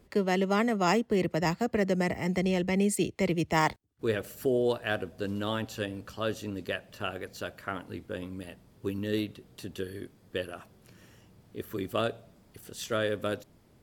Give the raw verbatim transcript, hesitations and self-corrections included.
வலுவான வாய்ப்பு இருப்பதாக பிரதமர் ஆந்தனி அல்பனீசி தெரிவித்தார். We have four out of the nineteen closing the gap targets are currently being met. We need to do better. If we vote, if Australia votes